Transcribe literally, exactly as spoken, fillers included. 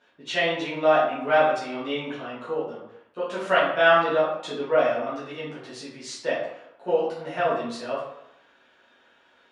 The changing, lightning gravity on the incline caught them. Doctor Frank bounded up to the rail under the impetus of his step, caught and held himself.